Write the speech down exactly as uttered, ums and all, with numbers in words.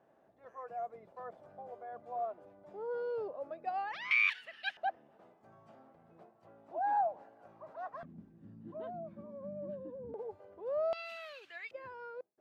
For Albie's first polar bear plunge. Woo! Oh my god! Woo! Woo! Woo! There you go!